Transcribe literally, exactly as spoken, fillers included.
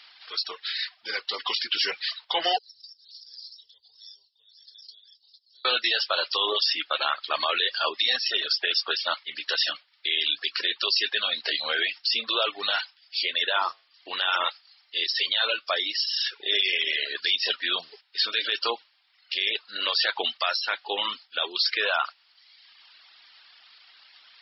de la actual Constitución. ¿Cómo? Buenos días para todos y para la amable audiencia y a ustedes por esta invitación. El decreto setecientos noventa y nueve, sin duda alguna, genera una eh, señal al país eh, de incertidumbre. Es un decreto que no se acompasa con la búsqueda